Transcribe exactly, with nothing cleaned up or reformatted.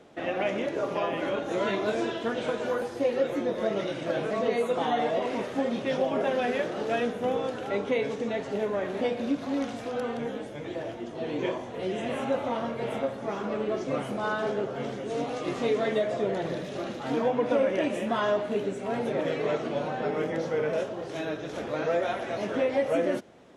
And right here. There you go. Okay, let's turn this way forward. Okay, let's see the front of this one. Okay, look right here. Okay, one more time right here. Right in front. And Kate, looking next to him right here. Okay, can you clear just a little here? There you go. And this is the front. This is the front. Here we go. Okay, smile. Look. And Kate, right next to him right here. And one more time right here. Okay, smile. Okay, just right here. Okay, one more time right here, straight ahead. And just a glance back. And Kate, let's see this.